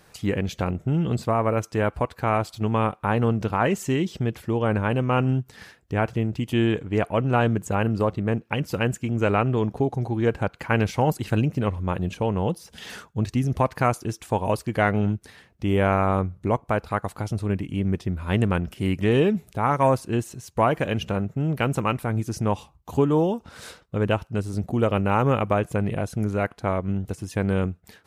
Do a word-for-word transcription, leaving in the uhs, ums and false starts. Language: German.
hier entstanden. Und zwar war das der Podcast Nummer einunddreißig mit Florian Heinemann. Der hatte den Titel "Wer online mit seinem Sortiment eins zu eins gegen Zalando und Co. konkurriert, hat keine Chance". Ich verlinke den auch nochmal in den Shownotes. Und diesem Podcast ist vorausgegangen der Blogbeitrag auf kassenzone punkt de mit dem Heinemann-Kegel. Daraus ist Spryker entstanden. Ganz am Anfang hieß es noch Krüllo, weil wir dachten, das ist ein coolerer Name. Aber als dann die ersten gesagt haben, das ist ja eine